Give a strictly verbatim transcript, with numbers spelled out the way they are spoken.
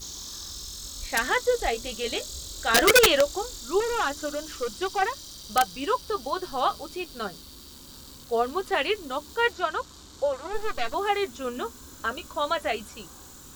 সাহায্য চাইতে গেলে কারোরই এরকম রূঢ় আচরণ সহ্য করা বা বিরক্ত বোধ হওয়া উচিত নয়। কর্মচারীর ন্যক্কারজনক ও রূঢ় ব্যবহারের জন্য আমি ক্ষমা চাইছি।